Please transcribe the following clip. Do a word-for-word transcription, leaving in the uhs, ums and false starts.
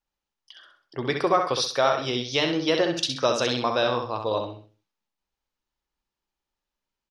Rubikova kostka je jen jeden příklad zajímavého hlavolamu.